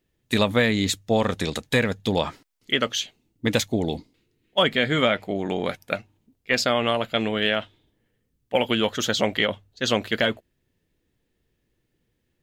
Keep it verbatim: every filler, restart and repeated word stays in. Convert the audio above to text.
Tila V J Sportilta. Tervetuloa. Kiitoksia. Mitäs kuuluu? Oikein hyvää kuuluu, että kesä on alkanut ja polkujuoksusesonki jo, sesonki jo käy.